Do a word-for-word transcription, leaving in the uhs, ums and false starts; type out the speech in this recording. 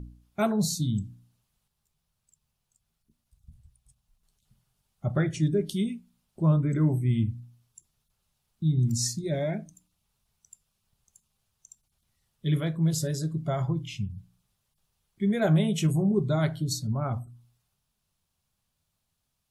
anuncie. A partir daqui, quando ele ouvir iniciar, ele vai começar a executar a rotina. Primeiramente, eu vou mudar aqui o semáforo